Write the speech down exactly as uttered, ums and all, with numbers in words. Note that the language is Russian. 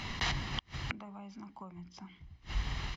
давай знакомиться